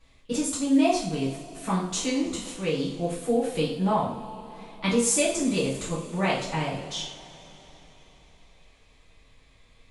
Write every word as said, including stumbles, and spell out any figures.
It is to be met with from two to three or four feet long, and is said to live to a great age.